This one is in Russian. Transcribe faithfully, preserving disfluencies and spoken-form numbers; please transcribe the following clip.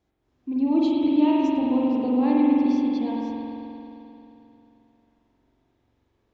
Мне очень приятно с тобой разговаривать и сейчас.